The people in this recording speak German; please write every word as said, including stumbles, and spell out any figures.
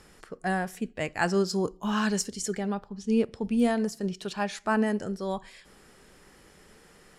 äh, Feedback. Also so, oh, das würde ich so gerne mal probieren, das finde ich total spannend und so.